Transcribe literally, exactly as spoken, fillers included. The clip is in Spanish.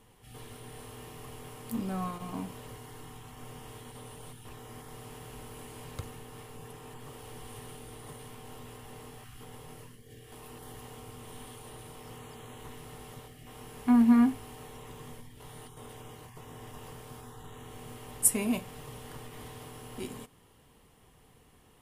No. Ujú. Sí. Y-